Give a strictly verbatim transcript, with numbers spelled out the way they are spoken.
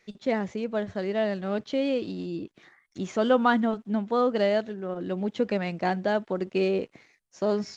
boliches así para salir a la noche y, y solo más no, no puedo creer lo, lo mucho que me encanta porque son